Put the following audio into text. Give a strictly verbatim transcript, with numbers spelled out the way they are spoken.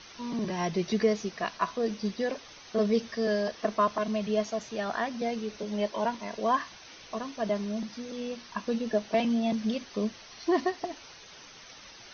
Nggak ada juga sih Kak. Aku jujur lebih ke terpapar media sosial aja gitu. Ngeliat orang kayak, wah orang pada nge-gym, aku juga pengen gitu.